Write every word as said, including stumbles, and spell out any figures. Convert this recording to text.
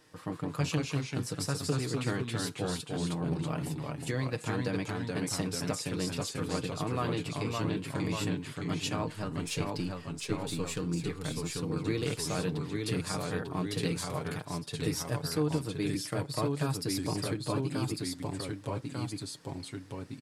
from concussion, concussion and successfully returned to sport and normal life. life. During the pandemic, pandemic and since Doctor Lynch has provided online education and information on child health and safety through social media presence. So we're really excited to have her on today's podcast. This episode of the Baby Tribe podcast is sponsored by the E V I C. Sponsored by the